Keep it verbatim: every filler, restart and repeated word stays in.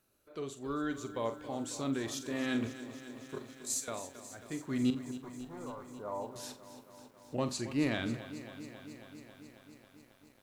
Those words about Palm Sunday stand for themselves. I think we need to prepare ourselves once again